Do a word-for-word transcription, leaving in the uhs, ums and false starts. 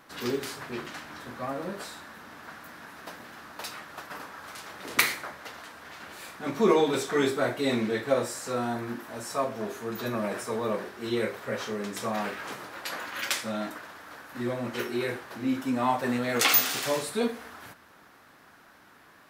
Please, to garnets. And put all the screws back in, because um, a subwoofer generates a lot of air pressure inside. So you don't want the air leaking out anywhere it's not supposed to.